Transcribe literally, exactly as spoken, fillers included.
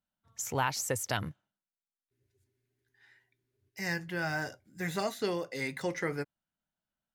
slash system. And uh, there's also a culture of